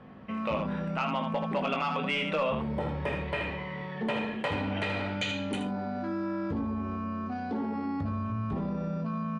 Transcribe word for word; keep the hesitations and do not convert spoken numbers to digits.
Ito, tamang pokpok lang ako dito.